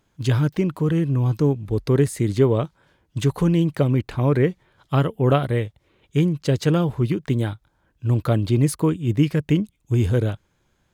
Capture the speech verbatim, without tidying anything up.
ᱡᱟᱦᱟᱸᱛᱤᱱ ᱠᱚᱨᱮ ᱱᱚᱶᱟ ᱫᱚ ᱵᱚᱛᱚᱨᱮ ᱥᱤᱨᱡᱟᱹᱣᱟ ᱡᱚᱠᱷᱚᱱ ᱤᱧ ᱠᱟᱹᱢᱤ ᱴᱷᱟᱶ ᱨᱮ ᱟᱨ ᱚᱲᱟᱜ ᱨᱮ ᱤᱧ ᱪᱟᱪᱟᱞᱟᱣ ᱦᱩᱭᱩᱜ ᱛᱤᱧᱟᱹ ᱱᱚᱝᱠᱟᱱ ᱡᱤᱱᱤᱥ ᱠᱚ ᱤᱫᱤ ᱠᱟᱛᱮᱧ ᱩᱭᱦᱟᱹᱨᱟ ᱾